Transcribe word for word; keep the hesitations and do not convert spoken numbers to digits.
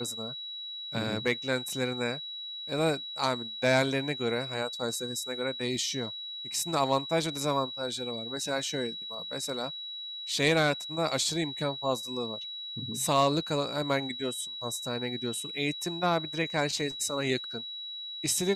tarzına, Hı hı. e, beklentilerine ya da abi değerlerine göre, hayat felsefesine göre değişiyor. İkisinin de avantaj ve dezavantajları var. Mesela şöyle diyeyim abi. Mesela şehir hayatında aşırı imkan fazlalığı var. Hı hı. Sağlık alan- hemen gidiyorsun, hastaneye gidiyorsun. Eğitimde abi direkt her şey sana yakın. İstediğin